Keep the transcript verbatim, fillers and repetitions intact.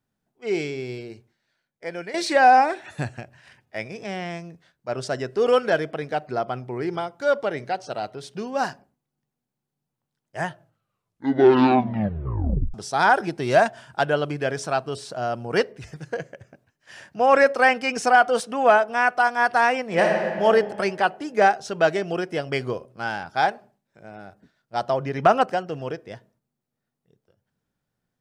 Wih, Indonesia eng-eng baru saja turun dari peringkat delapan puluh lima ke peringkat seratus dua. Ya. Besar gitu ya. Ada lebih dari seratus uh, murid gitu. Murid ranking seratus dua ngata-ngatain ya murid peringkat tiga sebagai murid yang bego. Nah kan, nggak tahu diri banget kan tuh murid ya.